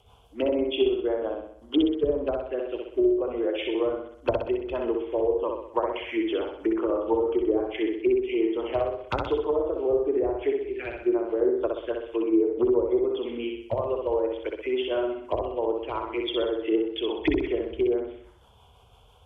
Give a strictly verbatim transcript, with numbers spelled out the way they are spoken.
many children and give them that sense of hope and reassurance that they can look forward to a bright future, because World Pediatrics is here to help. And so for us at World Pediatrics, it has been a very successful year. We were able to meet all of our expectations, all of our targets relative to patient care.